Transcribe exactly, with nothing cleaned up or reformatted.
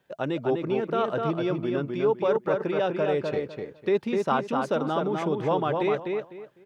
અને ગોપનીયતા અધિનિયમ વિનંતીઓ પર પ્રક્રિયા કરે છે. તેથી સાચું સરનામું શોધવા માટે